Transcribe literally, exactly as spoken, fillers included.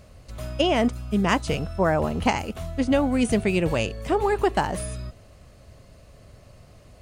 and a matching four oh one k. There's no reason for you to wait. Come work with us.